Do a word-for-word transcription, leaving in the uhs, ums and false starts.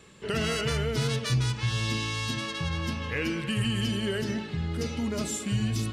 El día en que tú naciste